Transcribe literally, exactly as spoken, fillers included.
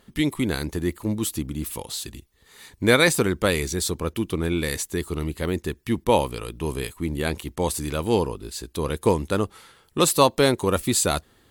più inquinante dei combustibili fossili. Nel resto del paese, soprattutto nell'est, economicamente più povero e dove quindi anche i posti di lavoro del settore contano, lo stop è ancora fissato